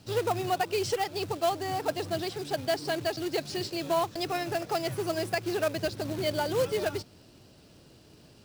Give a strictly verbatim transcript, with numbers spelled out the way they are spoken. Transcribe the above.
Że pomimo takiej średniej pogody, chociaż zdążyliśmy przed deszczem, też ludzie przyszli, bo nie powiem, ten koniec sezonu jest taki, że robię też to głównie dla ludzi, żeby